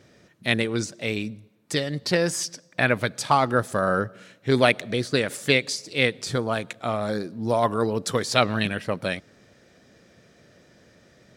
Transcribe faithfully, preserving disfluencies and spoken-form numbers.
And it was a dentist and a photographer who like basically affixed it to like a logger little toy submarine or something.